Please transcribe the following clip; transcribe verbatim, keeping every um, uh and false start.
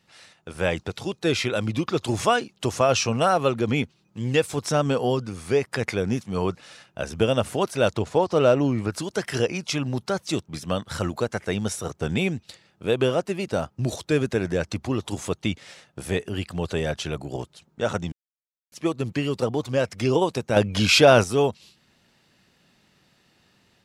וההתפתחות של עמידות לתרופה היא תופעה שונה, אבל גם היא נפוצה מאוד וקטלנית מאוד. ההסבר הנפוץ לתופעות הללו הוא היווצרות אקראית של מוטציות בזמן חלוקת התאים הסרטניים, וברירה טבעית מוכתבת על ידי הטיפול התרופתי ורקמות היד של הגורות. יחד עם צפיות אמפיריות רבות מאתגרות את הגישה הזו.